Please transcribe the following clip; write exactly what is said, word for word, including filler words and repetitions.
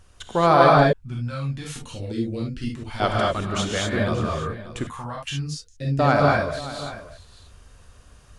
Describe the known difficulty one people have to understand another to corruptions and dialects.